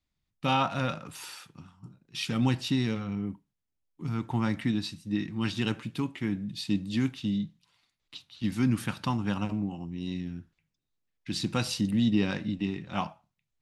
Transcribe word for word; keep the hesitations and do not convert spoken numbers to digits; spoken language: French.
Pas, euh, pff, je suis à moitié euh, euh, convaincu de cette idée. Moi, je dirais plutôt que c'est Dieu qui, qui, qui veut nous faire tendre vers l'amour. Mais euh, je ne sais pas si lui, il est, il est. Alors,